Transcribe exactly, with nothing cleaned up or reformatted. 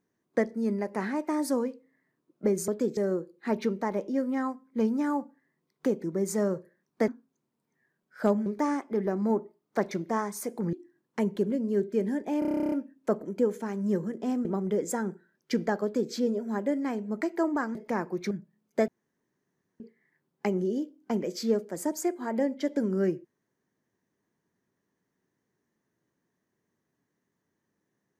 Tất nhiên là cả hai ta rồi. Bây giờ có thể chờ hai chúng ta đã yêu nhau, lấy nhau. Kể từ bây giờ, tất... Không, chúng ta đều là một và chúng ta sẽ cùng... Anh kiếm được nhiều tiền hơn em và cũng tiêu pha nhiều hơn em. Mong đợi rằng chúng ta có thể chia những hóa đơn này một cách công bằng tất cả của chúng. Tất... Anh nghĩ anh đã chia và sắp xếp hóa đơn cho từng người.